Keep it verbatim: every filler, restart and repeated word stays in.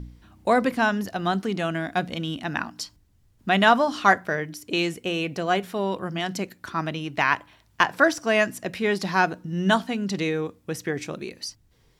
or becomes a monthly donor of any amount. My novel, Heartbirds, is a delightful romantic comedy that, at first glance, appears to have nothing to do with spiritual abuse.